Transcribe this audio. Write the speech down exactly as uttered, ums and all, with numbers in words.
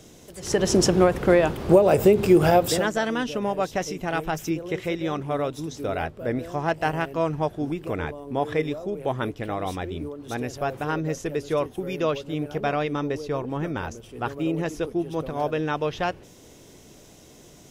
به نظر من شما با کسی طرف هستید که خیلی آنها را دوست دارد و می‌خواهد در حق آنها خوبی کند. ما خیلی خوب با هم کنار آمدیم و نسبت به هم حس بسیار خوبی داشتیم که برای من بسیار مهم است. وقتی این حس خوب متقابل نباشد